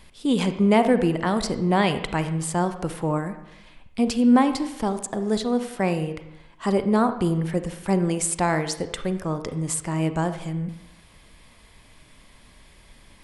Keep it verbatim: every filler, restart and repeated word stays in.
He had never been out at night by himself before, and he might have felt a little afraid had it not been for the friendly stars that twinkled in the sky above him.